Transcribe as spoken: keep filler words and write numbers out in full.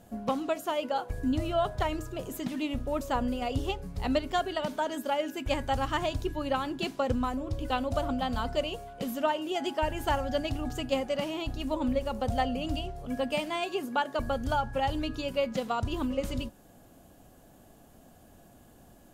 बम बरसाएगा। New York times में इससे जुड़ी रिपोर्ट सामने आई है। अमेरिका भी लगातार इजराइल से कहता रहा है कि वो ईरान के परमाणु ठिकानों पर हमला ना करे। इजरायली अधिकारी सार्वजनिक रूप से कहते रहे हैं कि वो हमले का बदला लेंगे। उनका कहना है कि इस बार का बदला अप्रैल में किए गए जवाबी हमले से भी